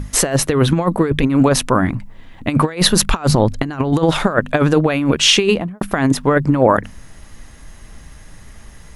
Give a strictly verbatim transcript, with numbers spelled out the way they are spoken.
says there was more grouping and whispering, and Grace was puzzled and not a little hurt over the way in which she and her friends were ignored.